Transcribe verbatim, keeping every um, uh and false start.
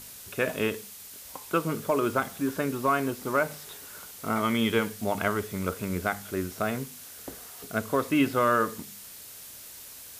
kit. It doesn't follow exactly the same design as the rest. Um, I mean, you don't want everything looking exactly the same. And of course these are